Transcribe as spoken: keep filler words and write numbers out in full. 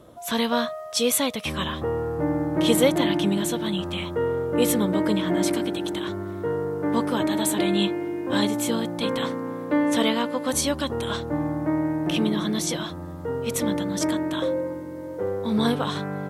それは小さい時から。気づいたら君がそばにいて、いつも僕に話しかけてきた。僕はただそれに相槌を打っていた。それが心地よかった。君の話はいつも楽しかった。思えば